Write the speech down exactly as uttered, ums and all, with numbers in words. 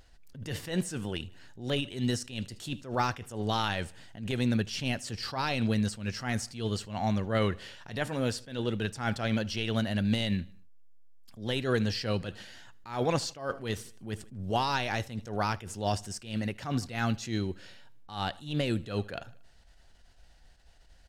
defensively late in this game to keep the Rockets alive and giving them a chance to try and win this one, to try and steal this one on the road. I definitely want to spend a little bit of time talking about Jalen and Amin later in the show, but I want to start with with why I think the Rockets lost this game, and it comes down to uh, Ime Udoka.